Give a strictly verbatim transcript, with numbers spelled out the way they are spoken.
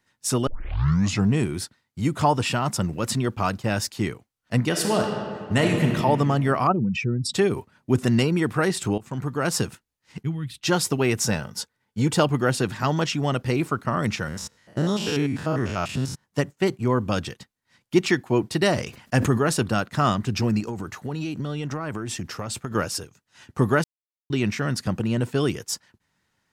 Select user news. You call the shots on what's in your podcast queue. And guess what? Now you can call them on your auto insurance too with the Name Your Price tool from Progressive. It works just the way it sounds. You tell Progressive how much you want to pay for car insurance, and they'll show you coverage options that fit your budget. Get your quote today at Progressive dot com to join the over twenty-eight million drivers who trust Progressive. Progressive Insurance Company and Affiliates.